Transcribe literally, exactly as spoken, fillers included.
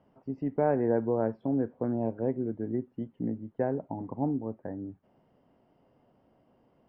Il participa à l'élaboration des premières règles de l'éthique médicale en Grande-Bretagne.